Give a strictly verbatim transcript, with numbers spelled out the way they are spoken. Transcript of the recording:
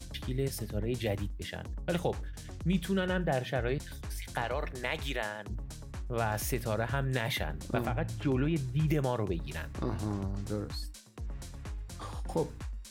تشکیل ستاره جدید بشن، ولی خب میتونن هم در شرایط خاصی قرار نگیرن و ستاره هم نشن و آه. فقط جلوی دید ما رو بگیرن. آها درست. خب